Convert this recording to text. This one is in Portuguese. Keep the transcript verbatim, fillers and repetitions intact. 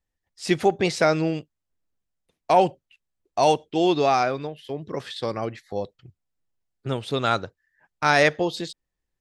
Se for pensar num ao, ao todo, ah, eu não sou um profissional de foto, não sou nada. A Apple, você